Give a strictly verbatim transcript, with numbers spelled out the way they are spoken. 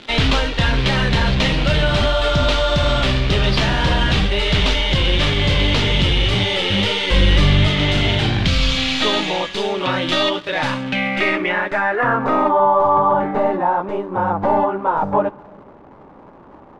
Cuántas ganas tengo yo de besarte, como tú no hay otra que me haga el amor de la misma forma. Por